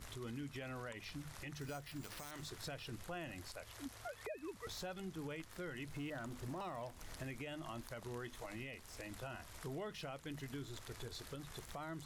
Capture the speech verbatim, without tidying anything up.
to a New Generation Introduction to Farm Succession Planning section, seven to eight thirty p.m. tomorrow and again on February twenty-eighth, same time. The workshop introduces participants to farm